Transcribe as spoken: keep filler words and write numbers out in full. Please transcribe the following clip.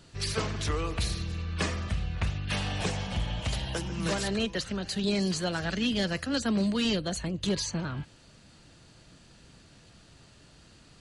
Bona nit, estimats oients de la Garriga, de Caldes de Montbui o de Sant Quirze.